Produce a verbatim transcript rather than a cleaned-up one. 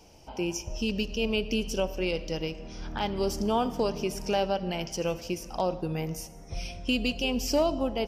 He became a teacher of rhetoric and was known for his clever nature of his arguments. He became so good at